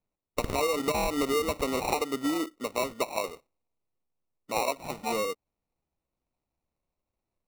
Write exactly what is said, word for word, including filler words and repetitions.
تخيل بقى اما بيقولك ان الحرب دي مفيهاش ضحايا، معرفش ازاي.